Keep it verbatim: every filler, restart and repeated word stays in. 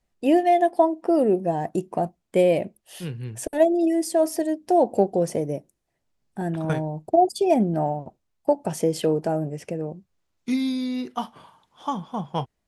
有名なコンクールが一個あって、うんうん。それに優勝すると高校生で、あはい。の、甲子園の国歌斉唱を歌うんですけど、えー、あ、はあはあはあ。